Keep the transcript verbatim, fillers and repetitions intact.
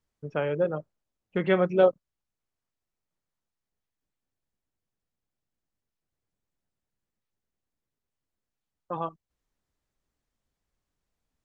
शायद है ना, क्योंकि मतलब हाँ